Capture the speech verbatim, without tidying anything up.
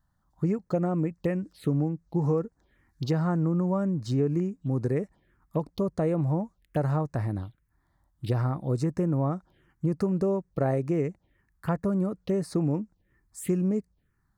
ᱦᱩᱭᱩᱜ ᱠᱟᱱᱟ ᱢᱤᱫᱴᱮᱱ ᱥᱩᱢᱩᱝ ᱠᱩᱦᱚᱨ ᱡᱟᱦᱟᱸ ᱱᱩᱱᱩᱣᱟᱱ ᱡᱤᱭᱟᱹᱞᱤ ᱢᱩᱫᱽᱨᱮ ᱚᱠᱛᱚ ᱛᱟᱭᱚᱢ ᱦᱚᱸ ᱴᱟᱨᱦᱟᱣ ᱛᱟᱦᱮᱱᱟ, ᱡᱟᱦᱟᱸ ᱚᱡᱮᱛᱮ ᱱᱚᱣᱟ ᱧᱩᱛᱩᱢ ᱫᱚ ᱯᱨᱟᱭᱜᱮ ᱠᱷᱟᱴᱚ ᱧᱚᱜ ᱛᱮ ᱥᱩᱢᱩᱝ ᱥᱤᱞᱢᱤᱠ